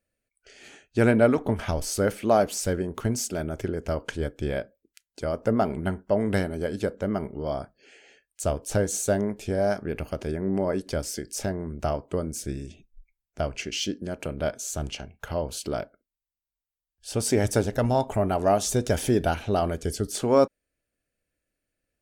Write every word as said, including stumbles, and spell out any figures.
ยังเลยนะลูกของเขา Save Life Saving Queensland นะที่เลยเท่าเคลียร์เตียจะแต่มังนังป้องแดนนะจะอีจะแต่มังว่าเจ้าใช้แสงเทียเวียดเขาแต่ยังมัวอีจะสืบแสงดาวต้นสีดาวชุชิเนี่ยจนได้ Sunshine Coast เลยส่วนสิ่งที่จะกำมอโคโรนาไวรัสจะฟีดาเราในจะชุดชัว